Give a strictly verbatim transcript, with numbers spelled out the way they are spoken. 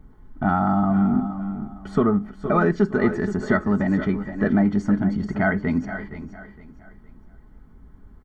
um, sort of, well, it's just it's, it's a circle of energy that mages sometimes use to carry things.